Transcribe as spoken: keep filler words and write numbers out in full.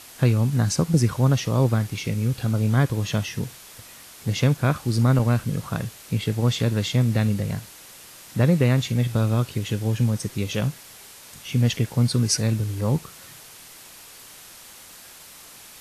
היום נעסוק בזיכרון השואה ובאנטישמיות המרימה את ראשה שוב. לשם כך הוזמן אורח מיוחד, יושב ראש יד ושם דני דיין. דני דיין שימש בעבר כיושב ראש מועצת יש"ע, שימש כקונסול ישראל בניו יורק,